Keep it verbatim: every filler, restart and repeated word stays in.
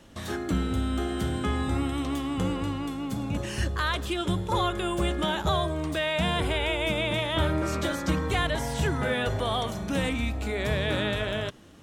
Mm, I'd kill the porker with my own bare hands just to get a strip of bacon.